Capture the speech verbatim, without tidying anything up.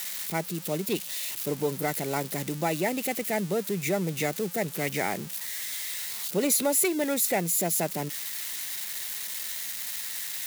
parti politik berhubung gerakan langkah Dubai yang dikatakan bertujuan menjatuhkan kerajaan. Polis masih meneruskan siasatan